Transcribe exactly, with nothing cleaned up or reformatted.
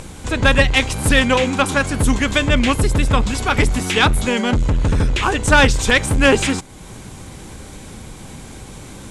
In deine Eckzähne, um das Letzte zu gewinnen, muss ich dich noch nicht mal richtig ernst nehmen. Alter, ich check's nicht. Ich